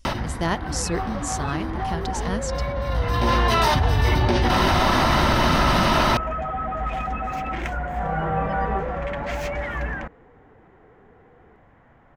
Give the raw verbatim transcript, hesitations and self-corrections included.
Is that a certain sign? The Countess asked.